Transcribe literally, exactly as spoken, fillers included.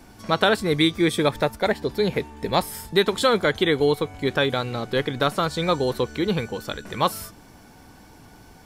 まあ、ただしね、B 級種がふたつからひとつに減ってます。で、特殊能力はキレ剛速球対ランナーとやける奪三振が剛速球に変更されてます。